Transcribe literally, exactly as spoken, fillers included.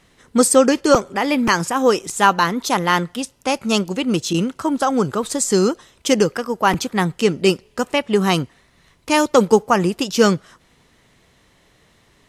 Một số đối tượng đã lên mạng xã hội rao bán tràn lan kit test nhanh covid mười chín không rõ nguồn gốc xuất xứ, chưa được các cơ quan chức năng kiểm định, cấp phép lưu hành. Theo Tổng cục Quản lý Thị trường,